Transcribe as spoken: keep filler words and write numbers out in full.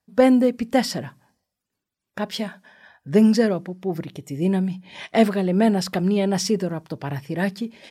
πέντε επί τέσσερα. Κάποια, δεν ξέρω από πού βρήκε τη δύναμη, έβγαλε με ένα σκαμνί ένα σίδερο από το παραθυράκι